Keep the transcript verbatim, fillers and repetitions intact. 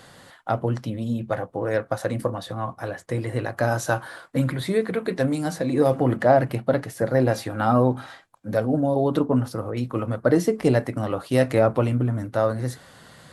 Apple T V para poder pasar información a, a las teles de la casa. E inclusive creo que también ha salido Apple Car, que es para que esté relacionado de algún modo u otro con nuestros vehículos. Me parece que la tecnología que Apple ha implementado en ese